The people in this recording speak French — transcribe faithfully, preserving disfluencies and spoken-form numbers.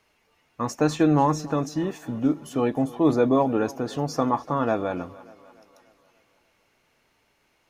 Un stationnement incitatif de serait construit aux abords de la station Saint-Martin à Laval.